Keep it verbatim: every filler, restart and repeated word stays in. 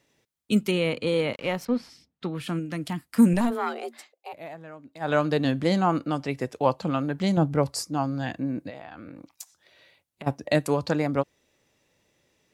inte är, är, är så stor som den kanske kunde ha varit. Eller om, eller om det nu blir någon, något riktigt åtal, om det blir något brotts, någon, ett, ett åtal i en brott.